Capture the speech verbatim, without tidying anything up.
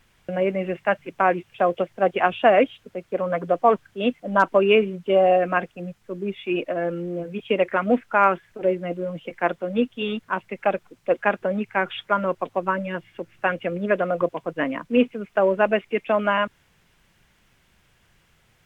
Na jednej ze stacji paliw przy autostradzie A sześć, tutaj kierunek do Polski, na pojeździe marki Mitsubishi um, wisi reklamówka, z której znajdują się kartoniki, a w tych kar- kartonikach szklane opakowania z substancją niewiadomego pochodzenia. Miejsce zostało zabezpieczone.